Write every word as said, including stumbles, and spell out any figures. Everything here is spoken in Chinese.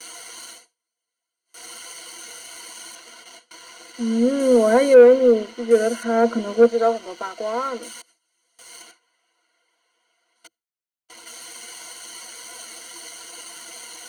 嗯，我还以为你就觉得他可能会知道很多八卦呢。